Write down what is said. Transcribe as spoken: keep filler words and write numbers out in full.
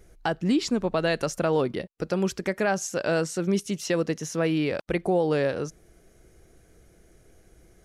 отлично попадает астрология, потому что как раз э, совместить все вот эти свои приколы